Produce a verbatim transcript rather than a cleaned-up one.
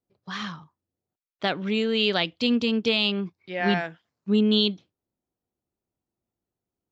wow, that really like ding, ding, ding. Yeah. We, we need